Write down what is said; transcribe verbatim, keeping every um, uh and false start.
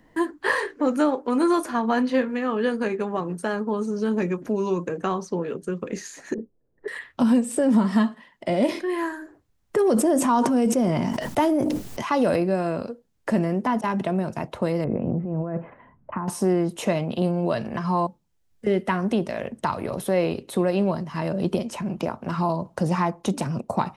我这我那时候查完全没有任何一个网站或是任何一个部落格告诉我有这回事。哦，是吗？诶，对啊，但我真的超推荐诶，但是它有一个可能大家比较没有在推的原因，是因为它是全英文，然后是当地的导游，所以除了英文还有一点腔调，然后可是他就讲很快，